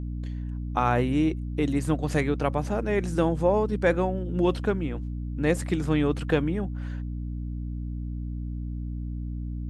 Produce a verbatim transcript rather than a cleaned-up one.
Aí eles não conseguem ultrapassar, né? Eles dão volta e pegam um outro caminho. Nessa que eles vão em outro caminho,